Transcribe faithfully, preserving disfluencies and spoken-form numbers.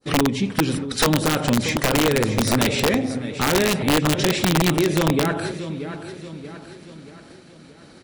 ludzi, którzy chcą zacząć karierę w biznesie, ale jednocześnie nie wiedzą, jak